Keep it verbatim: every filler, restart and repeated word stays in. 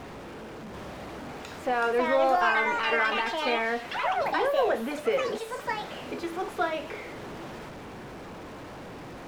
So there's so a little um, Adirondack chair. chair. I don't know what, I don't know what this is. It just looks like... It just looks like...